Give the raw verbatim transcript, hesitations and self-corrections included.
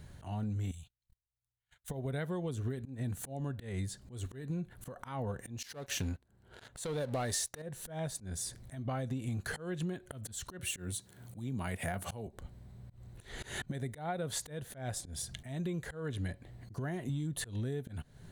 on me. For whatever was written in former days was written for our instruction, so that by steadfastness and by the encouragement of the Scriptures we might have hope. May the God of steadfastness and encouragement grant you to live in